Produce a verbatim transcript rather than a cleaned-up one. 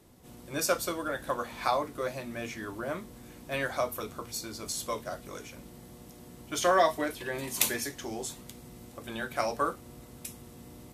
In this episode we're going to cover how to go ahead and measure your rim and your hub for the purposes of spoke calculation. To start off with, you're going to need some basic tools, a vernier caliper,